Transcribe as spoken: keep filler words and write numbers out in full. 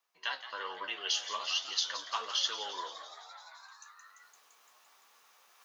per a obrir les flors i escampar la seua olor.